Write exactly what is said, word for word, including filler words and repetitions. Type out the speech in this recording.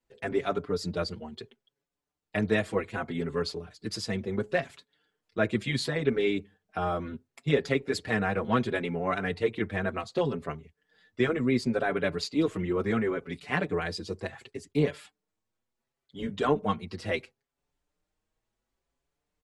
and the other person doesn't want it. And therefore it can't be universalized. It's the same thing with theft. Like if you say to me, um, here, take this pen, I don't want it anymore, and I take your pen, I've not stolen from you. The only reason that I would ever steal from you, or the only way it would be categorized as a theft, is if you don't want me to take